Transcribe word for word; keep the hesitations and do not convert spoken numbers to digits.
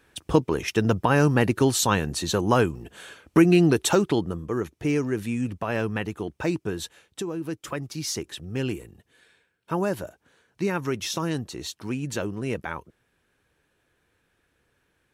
published in the biomedical sciences alone, bringing the total number of peer-reviewed biomedical papers to over twenty-six million. However, the average scientist reads only about